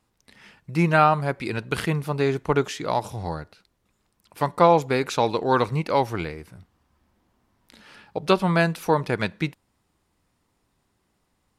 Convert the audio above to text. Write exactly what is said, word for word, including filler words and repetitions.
Die naam heb je in het begin van deze productie al gehoord. Van Kalsbeek zal de oorlog niet overleven. Op dat moment vormt hij met Piet